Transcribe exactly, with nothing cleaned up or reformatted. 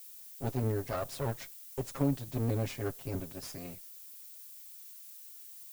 within your job search, it's going to diminish your candidacy